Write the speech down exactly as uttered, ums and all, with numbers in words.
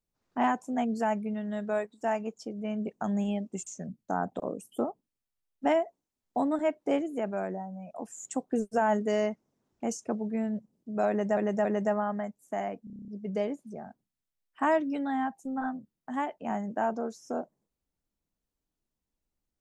Hayatın en güzel gününü, böyle güzel geçirdiğin bir anıyı düşün daha doğrusu. Ve onu hep deriz ya böyle hani of çok güzeldi. Keşke bugün böyle de böyle de böyle devam etse gibi deriz ya. Her gün hayatından her yani daha doğrusu